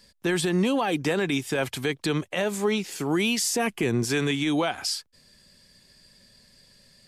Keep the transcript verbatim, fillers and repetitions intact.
There's a new identity theft victim every three seconds in the U S